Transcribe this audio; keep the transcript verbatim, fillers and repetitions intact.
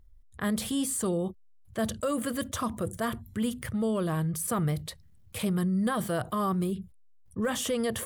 and he saw that over the top of that bleak moorland summit came another army, rushing at